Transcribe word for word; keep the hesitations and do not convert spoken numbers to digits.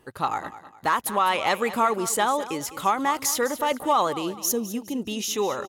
car. That's why every car we sell is CarMax certified quality, so you can be sure